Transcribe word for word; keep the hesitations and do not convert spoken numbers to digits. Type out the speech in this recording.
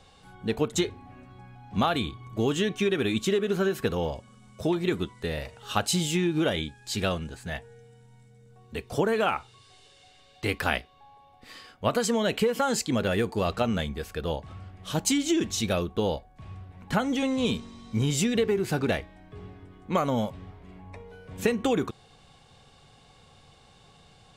で、こっち。マリー、ごじゅうきゅうレベル、いちレベル差ですけど、攻撃力ってはちじゅうぐらい違うんですね。で、これが、でかい。私もね、計算式まではよくわかんないんですけど、はちじゅう違うと、単純ににじゅうレベル差ぐらい。まあ、あの、戦闘力